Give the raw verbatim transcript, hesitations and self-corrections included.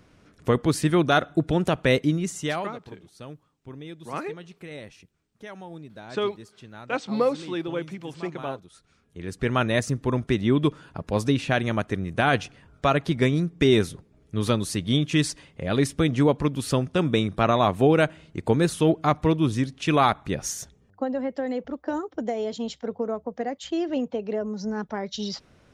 Foi possível dar o pontapé inicial da produção por meio do sistema de creche, que é uma unidade so, destinada aos leitões desmamados. Eles permanecem por um período após deixarem a maternidade para que ganhem peso. Nos anos seguintes, ela expandiu a produção também para a lavoura e começou a produzir tilápias. Quando eu retornei para o campo, daí a gente procurou a cooperativa, integramos na parte de